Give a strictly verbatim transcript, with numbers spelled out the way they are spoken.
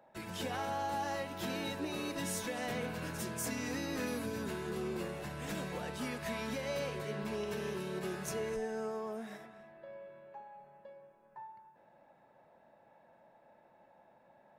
God, give me the strength to do what you created me to do.